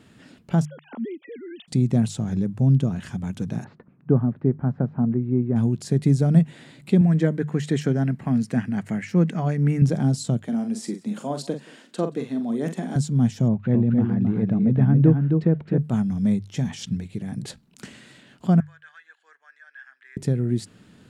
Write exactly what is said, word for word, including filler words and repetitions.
پس حمله تروریستی در ساحل بوندای خبر داده است. دو هفته پس از حمله یهود ستیزانه که منجر به کشته شدن پانزده نفر شد، آقای مینز از ساکنان سیدنی خواست تا به حمایت از مشاغل محلی ادامه دهند و طبق برنامه جشن بگیرند. خانواده‌های قربانیان حمله تروریستی